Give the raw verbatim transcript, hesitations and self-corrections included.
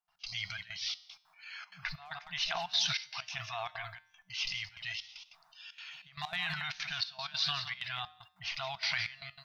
liebe dich. Und mag nicht auszusprechen wagen, ich liebe dich. Die Maienlüfte säuseln wieder, ich lausche hin,